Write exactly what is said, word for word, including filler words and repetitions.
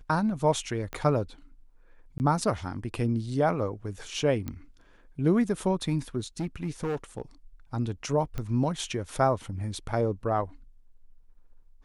Anne of Austria coloured. Mazarin became yellow with shame. Louis the Fourteenth was deeply thoughtful, and a drop of moisture fell from his pale brow.